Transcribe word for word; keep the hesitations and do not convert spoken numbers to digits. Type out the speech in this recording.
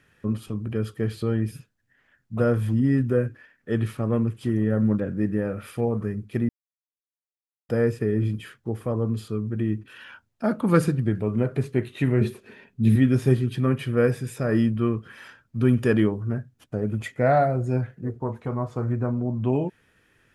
falando sobre as questões da vida, ele falando que a mulher dele era foda, incrível, acontece, aí a gente ficou falando sobre a conversa de bêbado, né? Perspectivas de vida se a gente não tivesse saído do interior, né? Saído de casa, enquanto que a nossa vida mudou